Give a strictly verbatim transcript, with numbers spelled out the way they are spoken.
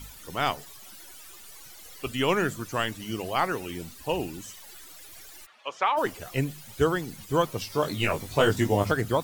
come out. But the owners were trying to unilaterally impose a salary cap. And during throughout the strike, you know, the players do go on strike. Throughout